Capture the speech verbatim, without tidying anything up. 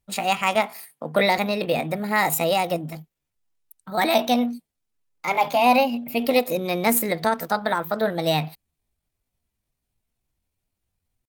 مش أي حاجة، وكل الأغاني اللي بيقدمها سيئة جدا. ولكن أنا كاره فكرة إن الناس اللي بتقعد تطبل على الفاضي والمليان.